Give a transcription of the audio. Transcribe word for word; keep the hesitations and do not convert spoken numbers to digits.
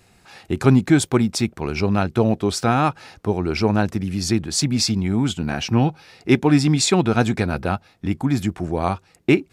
et chroniqueuse politique pour le journal Toronto Star, pour le journal télévisé de C B C News, de National, et pour les émissions de Radio-Canada, Les coulisses du pouvoir et